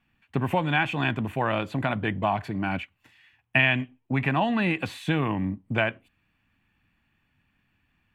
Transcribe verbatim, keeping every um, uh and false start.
to perform the national anthem before a, some kind of big boxing match. And we can only assume that